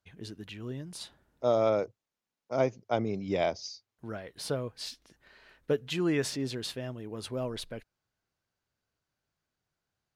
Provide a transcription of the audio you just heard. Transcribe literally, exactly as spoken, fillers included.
Is it the Julians? Uh, I I mean, yes. Right. So, but Julius Caesar's family was well respected